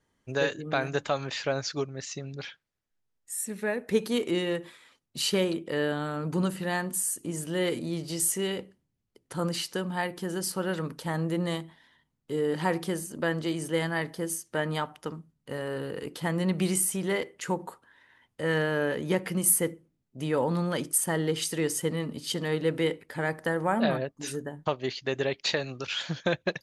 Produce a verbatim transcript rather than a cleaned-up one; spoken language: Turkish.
De, Dediğim ben gibi. de tam bir Fransız gurmesiyimdir. Süper. Peki e, şey e, bunu Friends izleyicisi tanıştığım herkese sorarım. Kendini e, herkes bence izleyen herkes ben yaptım. E, kendini birisiyle çok e, yakın hisset diyor. Onunla içselleştiriyor. Senin için öyle bir karakter var mı Evet. dizide? Tabii ki de direkt Chandler.